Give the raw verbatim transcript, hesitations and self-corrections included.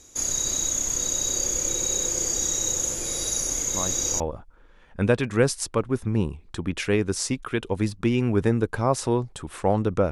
my power, and that it rests but with me to betray the secret of his being within the castle to Front de Bœuf.